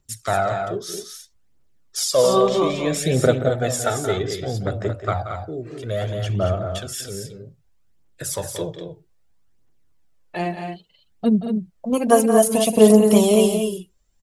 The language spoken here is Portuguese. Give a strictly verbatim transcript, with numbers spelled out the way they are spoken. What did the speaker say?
status. Só que, assim, pra conversar mesmo, bater papo, que nem a gente bate, assim, é só foto. É. Uma das mulheres que eu te apresentei,